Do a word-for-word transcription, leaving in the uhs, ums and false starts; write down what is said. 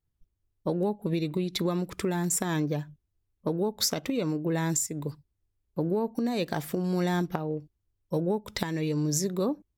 ogwokubiri guyitibwa mukutulansanja, ogwokusatu ye mugulansigo, ogwokuna ye kafuumulampawo, ogwokutaano ye muzigo,